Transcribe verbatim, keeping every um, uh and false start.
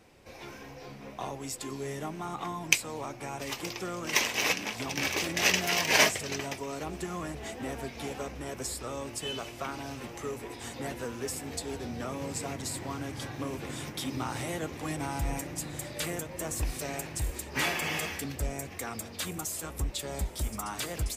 Always do it on my own, so I gotta get through it. The only thing I know is to love what I'm doing. Never give up, never slow, till I finally prove it. Never listen to the no's, I just wanna keep moving. Keep my head up when I act, head up, that's a fact. Never looking back, I'ma keep myself on track. Keep my head up.